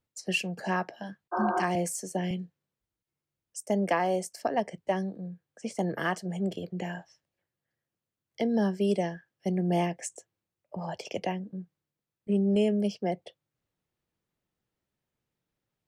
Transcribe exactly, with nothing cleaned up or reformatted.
zwischen Körper und Geist zu sein, dass dein Geist voller Gedanken sich deinem Atem hingeben darf. Immer wieder, wenn du merkst, oh, die Gedanken, die nehmen mich mit.